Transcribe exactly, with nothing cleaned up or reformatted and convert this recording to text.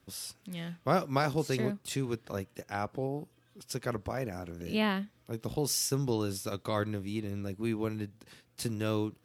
Yeah. My, my whole it's thing with, too with like the apple, it's like got a bite out of it. Yeah. Like the whole symbol is a Garden of Eden. Like we wanted to know